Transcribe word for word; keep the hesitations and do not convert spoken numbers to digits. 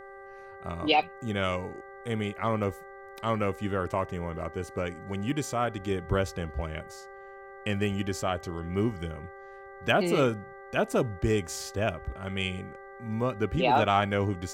Um, yep. You know, Amy, I don't know if I don't know if you've ever talked to anyone about this, but when you decide to get breast implants and then you decide to remove them, that's mm-hmm. a that's a big step. I mean, m- the people yep. that I know who've decided